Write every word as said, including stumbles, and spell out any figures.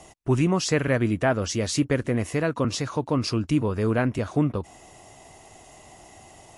Pudimos ser rehabilitados y así pertenecer al Consejo Consultivo de Urantia junto